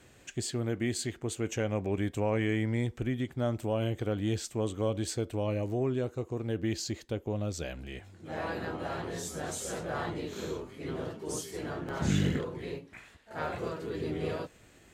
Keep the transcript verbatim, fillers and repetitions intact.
ki si v nebesih, posvečeno bodi tvoje ime, pridi k nam tvoje kraljestvo, zgodi se tvoja volja, kakor v nebesih, tako na zemlji. Daj nam danes naš vsakdanji kruh in odpusti nam naše dolge, kakor tudi mi